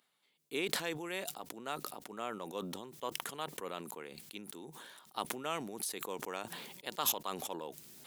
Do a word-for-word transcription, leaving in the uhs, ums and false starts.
এই ঠাইবোৰে আপোনাক আপোনাৰ নগদ ধন তৎক্ষণাত প্ৰদান কৰে, কিন্তু আপোনাৰ মুঠ চেকৰ পৰা এটা শতাংশ লওক।